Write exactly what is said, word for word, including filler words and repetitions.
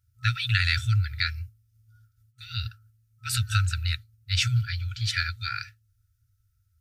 แต่ว่าอีกหลายๆคนเหมือนกันก็ประสบความสำเร็จในช่วงอายุที่ช้ากว่า